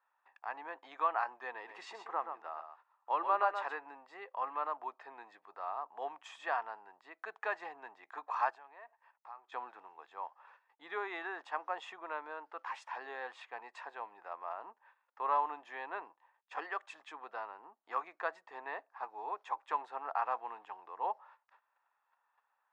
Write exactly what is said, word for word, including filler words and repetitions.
아니면 이건 안 되네. 이렇게 심플합니다. 얼마나 잘했는지 얼마나 못했는지보다 멈추지 않았는지 끝까지 했는지 그 과정에 방점을 두는 거죠. 일요일 잠깐 쉬고 나면 또 다시 달려야 할 시간이 찾아옵니다만 돌아오는 주에는 전력 질주보다는 여기까지 되네 하고 적정선을 알아보는 정도로